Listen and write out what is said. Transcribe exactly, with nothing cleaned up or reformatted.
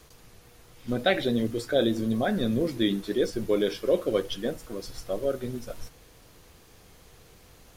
Мы также не выпускали из внимания нужды и интересы более широкого членского состава Организации.